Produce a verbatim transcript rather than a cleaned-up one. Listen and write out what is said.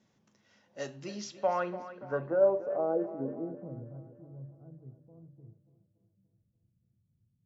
At these points, the girl's eyes were open, but she was unresponsive.